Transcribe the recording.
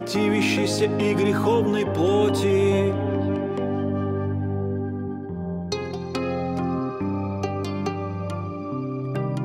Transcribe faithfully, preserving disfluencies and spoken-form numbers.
противящейся и греховной плоти.